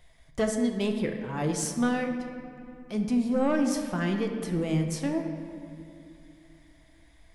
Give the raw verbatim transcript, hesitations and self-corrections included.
Doesn't it make your eyes smart? And do you always find it to answer?